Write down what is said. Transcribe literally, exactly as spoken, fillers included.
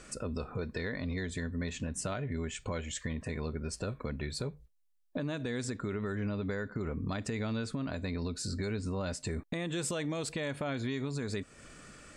of the hood there, and here's your information inside. If you wish to pause your screen and take a look at this stuff, go ahead and do so. And that there's the CUDA version of the Barracuda. My take on this one, I think it looks as good as the last two. And just like most Cat five's vehicles, there's a